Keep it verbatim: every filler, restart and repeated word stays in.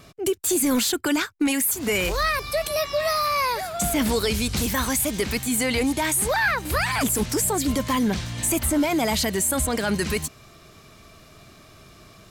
Des petits œufs en chocolat, mais aussi des... Wow, toutes les couleurs! Savourez vite les vingt recettes de petits œufs Léonidas. Wow, vingt! Ils sont tous sans huile de palme. Cette semaine, à l'achat de cinq cents grammes de petits...